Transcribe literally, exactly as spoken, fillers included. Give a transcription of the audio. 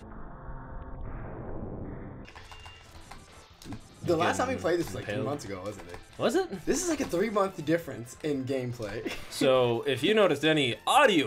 The last time we played this was like two months ago, wasn't it? Was it? This is like a three month difference in gameplay. So if you noticed any audio